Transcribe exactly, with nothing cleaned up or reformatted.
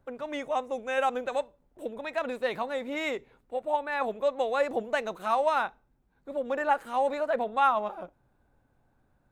มันก็มีความสุขในระดับหนึ่งแต่ว่าผมก็ไม่กล้าปฏิเสธเขาไงพี่เพราะพ่อแม่ผมก็บอกว่าผมแต่งกับเขาอะคือผมไม่ได้รักเขาพี่เข้าใจผมเปล่าอะ